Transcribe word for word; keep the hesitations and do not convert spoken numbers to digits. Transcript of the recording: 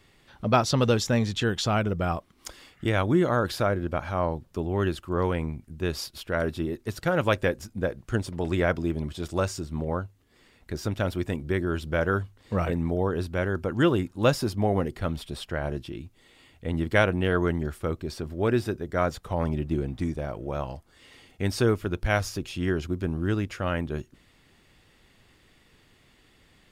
about some of those things that you're excited about. Yeah, we are excited about how the Lord is growing this strategy. It's kind of like that that principle, Lee, I believe in, which is less is more, because sometimes we think bigger is better, right, and more is better, but really less is more when it comes to strategy. And you've got to narrow in your focus of what is it that God's calling you to do and do that well. And so for the past six years, we've been really trying to